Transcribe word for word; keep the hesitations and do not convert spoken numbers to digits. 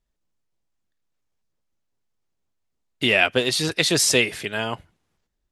Yeah, but it's just it's just safe, you know?